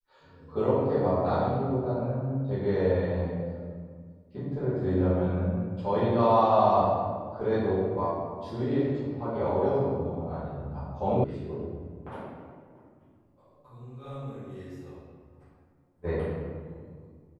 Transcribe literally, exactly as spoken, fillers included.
그렇게 막 나누기보다는 되게 힌트를 드리자면은 저희가 그래도 막 주위에서 접하기 어려운 운동은 아닙니다. 건강식으로. 건강을 위해서 네. 어,